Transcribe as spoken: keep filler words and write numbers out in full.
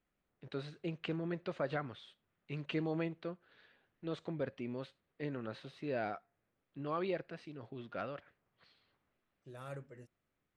Entonces, ¿en qué momento fallamos? ¿En qué momento nos convertimos en una sociedad no abierta, sino juzgadora? Claro, pero